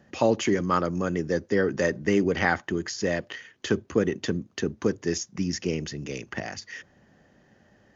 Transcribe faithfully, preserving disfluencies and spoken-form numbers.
paltry amount of money that they're that they would have to accept to put it to to put this these games in Game Pass.